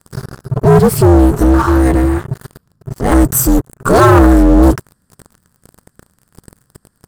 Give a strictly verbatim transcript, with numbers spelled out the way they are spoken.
But if you need them harder, that's it, gone.